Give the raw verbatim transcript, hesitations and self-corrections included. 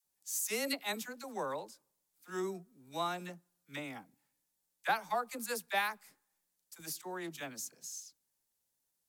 Sin entered the world through one man. That harkens us back to the story of Genesis.